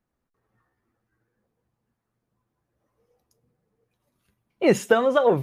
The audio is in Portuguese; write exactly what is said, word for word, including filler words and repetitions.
Estamos ao